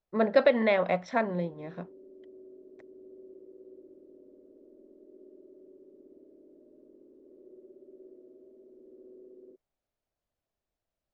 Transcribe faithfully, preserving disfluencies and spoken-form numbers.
มันก็เป็นแนวแอกชัน อะไรอย่างเงี้ยค่ะ